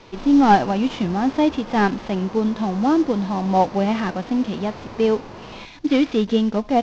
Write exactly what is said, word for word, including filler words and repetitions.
之外，位於荃灣西鐵站城畔同灣畔項目會喺下個星期一截標。至於市建局嘅